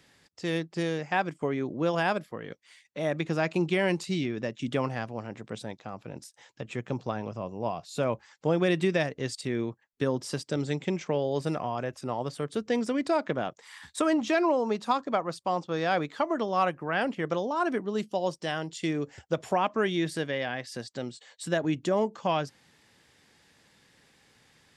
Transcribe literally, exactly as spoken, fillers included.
to to have it for you, we'll have it for you. And because I can guarantee you that you don't have one hundred percent confidence that you're complying with all the laws. So the only way to do that is to build systems and controls and audits and all the sorts of things that we talk about. So in general, when we talk about responsible A I, we covered a lot of ground here, but a lot of it really falls down to the proper use of A I systems so that we don't cause